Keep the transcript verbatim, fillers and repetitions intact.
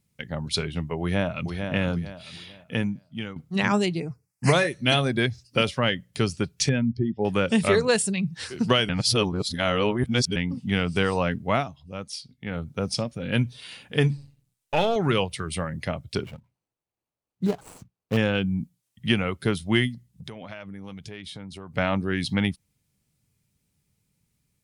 that conversation, but we had, we had, and, we had, we had. and you know, now they do. Right. Now they do. That's right. Because the ten people that if you're uh, listening, right. And so listening, you know, they're like, wow, that's, you know, that's something. And, and all realtors are in competition. Yes. And, you know, because we don't have any limitations or boundaries. Many